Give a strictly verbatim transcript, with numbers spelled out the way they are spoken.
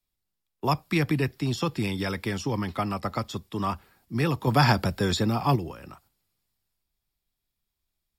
Lappia pidettiin sotien jälkeen Suomen kannalta katsottuna melko vähäpätöisenä alueena.